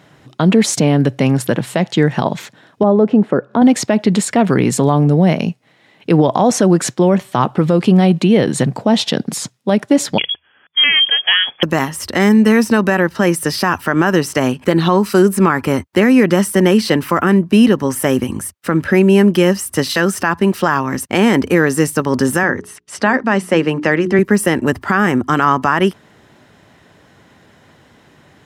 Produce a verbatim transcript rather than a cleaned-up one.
Understand the things that affect your health while looking for unexpected discoveries along the way. It will also explore thought-provoking ideas and questions, like this one. The best, and there's no better place to shop for Mother's Day than Whole Foods Market. They're your destination for unbeatable savings. From premium gifts to show-stopping flowers and irresistible desserts. Start by saving thirty-three percent with Prime on all body